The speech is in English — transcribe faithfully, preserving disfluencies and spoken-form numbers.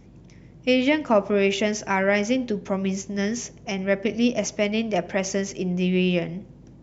Asian corporations are rising to prominence and rapidly expanding their presence in the region